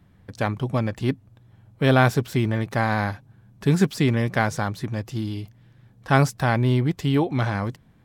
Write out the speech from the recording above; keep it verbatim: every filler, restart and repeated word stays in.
ประจำทุกวันอาทิตย์เวลา สิบสี่นาฬิกา ถึง สิบสี่นาฬิกาสามสิบนาทีทางสถานีวิทยุมหาวิทยาลัย